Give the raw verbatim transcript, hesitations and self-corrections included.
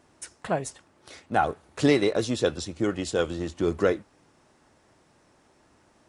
closed. Now, clearly, as you said, the security services do a great